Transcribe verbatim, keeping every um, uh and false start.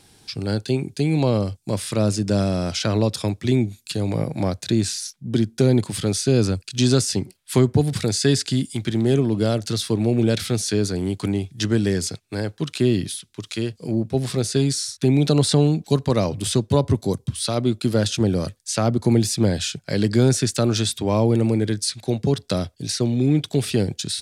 Né? Tem, tem uma, uma frase da Charlotte Rampling, que é uma, uma atriz britânico-francesa, que diz assim: foi o povo francês que, em primeiro lugar, transformou a mulher francesa em ícone de beleza. Né? Por que isso? Porque o povo francês tem muita noção corporal, do seu próprio corpo, sabe o que veste melhor, sabe como ele se mexe. A elegância está no gestual e na maneira de se comportar. Eles são muito confiantes.